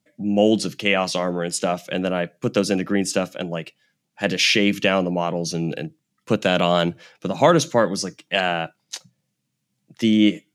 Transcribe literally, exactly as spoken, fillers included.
molds of chaos armor and stuff. And then I put those into green stuff and like had to shave down the models and, and put that on. But the hardest part was like uh, the